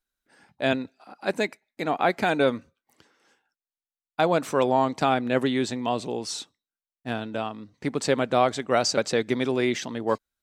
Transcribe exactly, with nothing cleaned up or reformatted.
And I think, you know, I kind of, I went for a long time never using muzzles. And um, people would say, my dog's aggressive. I'd say, give me the leash, let me work.